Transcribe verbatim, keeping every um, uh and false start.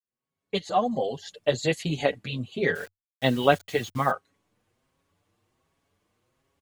It's almost as if he had been here and left his mark.